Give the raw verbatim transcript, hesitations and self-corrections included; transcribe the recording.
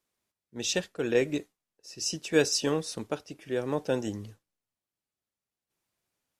Mes chers collègues, ces situations sont particulièrement indignes.